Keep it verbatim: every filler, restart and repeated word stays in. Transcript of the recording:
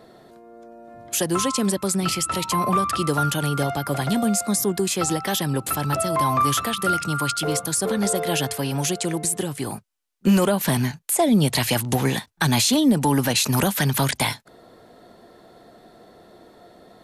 Przed użyciem zapoznaj się z treścią ulotki dołączonej do opakowania bądź skonsultuj się z lekarzem lub farmaceutą, gdyż każdy lek niewłaściwie stosowany zagraża Twojemu życiu lub zdrowiu. Nurofen. Celnie trafia w ból, a na silny ból weź Nurofen Forte.